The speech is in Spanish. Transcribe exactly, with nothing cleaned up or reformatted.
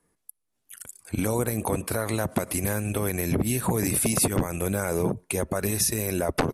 Logra encontrarla patinando en el viejo edificio abandonado que aparece en la portada.